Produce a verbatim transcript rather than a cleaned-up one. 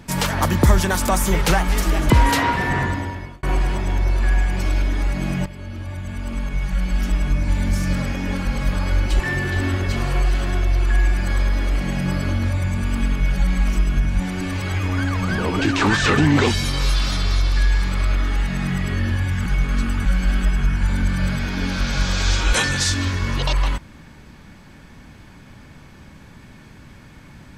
I be Persian, I start seeing black.